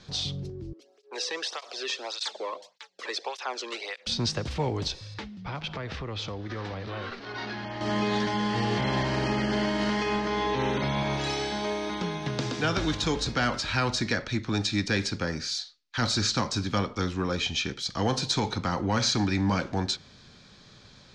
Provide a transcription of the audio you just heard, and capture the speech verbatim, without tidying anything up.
In the same start position as a squat, place both hands on your hips and step forwards, perhaps by a foot or so with your right leg. Now that we've talked about how to get people into your database, how to start to develop those relationships, I want to talk about why somebody might want to